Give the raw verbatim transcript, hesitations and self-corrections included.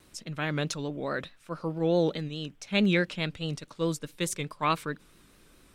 Environmental Award for her role in the ten-year campaign to close the Fisk and Crawford